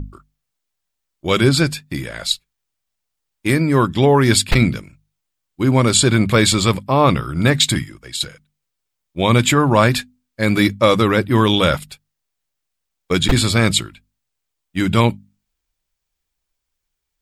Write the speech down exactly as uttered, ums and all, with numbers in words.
"What is it?" he asked. "In your glorious kingdom, we want to sit in places of honor next to you," they said. "One at your right and the other at your left." But Jesus answered, "You don't